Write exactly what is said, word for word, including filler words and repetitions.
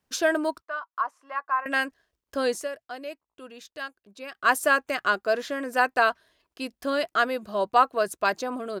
प्रदुशण मुक्त आसल्या कारणान थंयसर अनेक टुरिस्टांक जें आसा तें आकर्शण जाता की थंय आमी भोंवपाक वचपाचें म्हणून